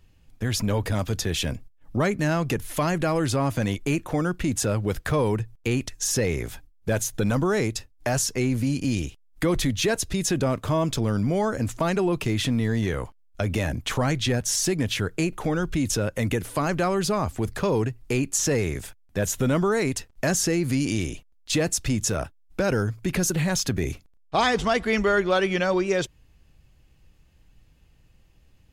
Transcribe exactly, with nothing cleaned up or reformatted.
There's no competition. Right now, get five dollars off any eight-corner pizza with code eight save. That's the number eight, S A V E. Go to jets pizza dot com to learn more and find a location near you. Again, try Jet's signature eight-corner pizza and get five dollars off with code eight save. That's the number eight, S A V E. Jet's Pizza. Better because it has to be. Hi, it's Mike Greenberg letting you know E S